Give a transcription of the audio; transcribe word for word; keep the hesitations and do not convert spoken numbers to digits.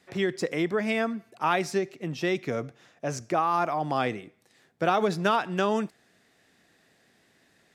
appeared to Abraham, Isaac, and Jacob as God Almighty. But I was not known